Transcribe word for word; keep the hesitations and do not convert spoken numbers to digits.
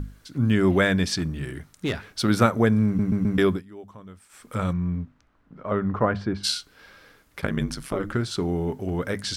new awareness in you. Yeah. So is that when you feel that your kind of um, own crisis came into focus, or, or exercise